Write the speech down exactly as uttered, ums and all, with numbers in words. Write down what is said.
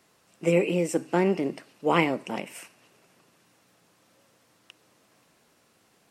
There is abundant wildlife.